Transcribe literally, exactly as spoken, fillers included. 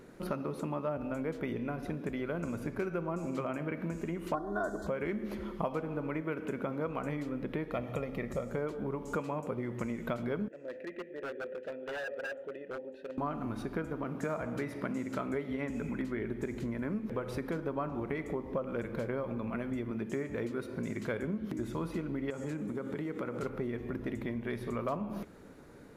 சந்தோஷமாக தான் இருந்தாங்க. இப்போ என்னாச்சுன்னு தெரியல. நம்ம சிக்கர்தமான் உங்கள் அனைவருக்குமே தெரியும், ஃபன்னாக இருப்பார். அவர் இந்த முடிவு எடுத்திருக்காங்க. மனைவி வந்துட்டு கண்கலக்கிற்காக உருக்கமாக பதிவு பண்ணியிருக்காங்க. நம்ம கிரிக்கெட் வீரர்கள் இருக்காங்க இல்லையா, விராட் கோலி, ரோஹித் சர்மா, நம்ம சிக்கர்தமானுக்கு அட்வைஸ் பண்ணியிருக்காங்க ஏன் இந்த முடிவு எடுத்திருக்கீங்கன்னு. பட் சிக்கர்தமான் ஒரே கோட்பாடில் இருக்காரு. அவங்க மனைவியை வந்துட்டு டைவர்ஸ் பண்ணியிருக்காரு. இது சோசியல் மீடியாவில் மிகப்பெரிய பரபரப்பை ஏற்படுத்தியிருக்கு என்றே சொல்லலாம்.